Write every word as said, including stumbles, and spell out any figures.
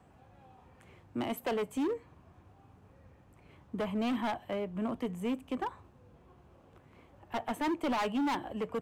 مقاس تلاتين، دهناها بنقطة زيت كده. قسمت العجينة اللي كنت